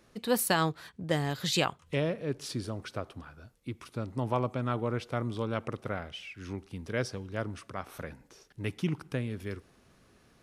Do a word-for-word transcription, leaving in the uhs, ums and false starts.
situação da região. É a decisão que está tomada e, portanto, não vale a pena agora estarmos a olhar para trás. Julgo que interessa é olharmos para a frente. Naquilo que tem a ver